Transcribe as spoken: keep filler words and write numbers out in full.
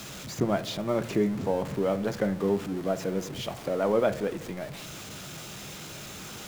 It's too much. I'm not queuing for food. I'm just gonna go through whatever's shorter. Like whatever I feel like eating, right?